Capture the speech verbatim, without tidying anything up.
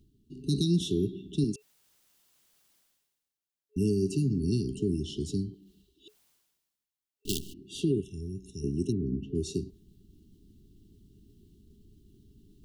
他当时正也就没有注意时间，是否可疑的人出现。